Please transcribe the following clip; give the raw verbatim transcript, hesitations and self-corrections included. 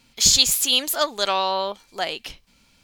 she seems a little, like,